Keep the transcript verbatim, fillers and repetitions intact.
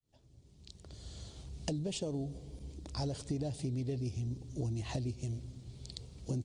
البشر على اختلاف مللهم ونحلهم